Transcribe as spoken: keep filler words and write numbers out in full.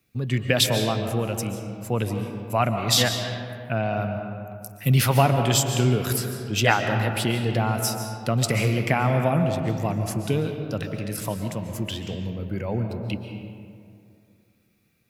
Het duurt best wel lang voordat hij, voordat hij warm is. Ja. Um, en die verwarmen dus de lucht. Dus ja, dan heb je inderdaad... Dan is de hele kamer warm, dus heb je ook warme voeten. Dat heb ik in dit geval niet, want mijn voeten zitten onder mijn bureau. En die